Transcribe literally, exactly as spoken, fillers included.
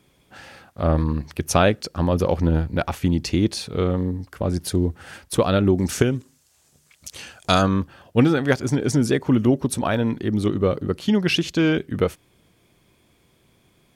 ähm, gezeigt, haben also auch eine, eine Affinität ähm, quasi zu, zu analogen Film. Ähm, und es ist, ist, eine, ist eine sehr coole Doku, zum einen eben so über, über Kinogeschichte, über